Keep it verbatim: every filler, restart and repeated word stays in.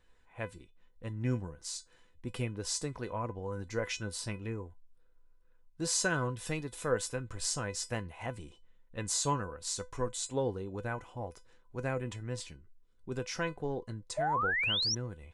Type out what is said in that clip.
heavy, and numerous, became distinctly audible in the direction of Saint Leu. This sound, faint at first, then precise, then heavy, and sonorous, approached slowly, without halt, without intermission, with a tranquil and terrible continuity.